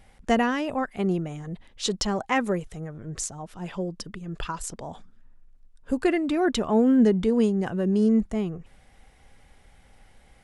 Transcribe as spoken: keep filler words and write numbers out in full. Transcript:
That I or any man should tell everything of himself I hold to be impossible. Who could endure to own the doing of a mean thing?